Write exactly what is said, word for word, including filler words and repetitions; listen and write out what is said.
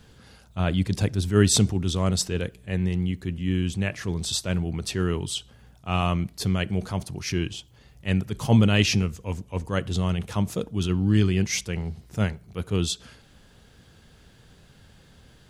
Uh, you could take this very simple design aesthetic and then you could use natural and sustainable materials um, to make more comfortable shoes. And the combination of, of, of great design and comfort was a really interesting thing because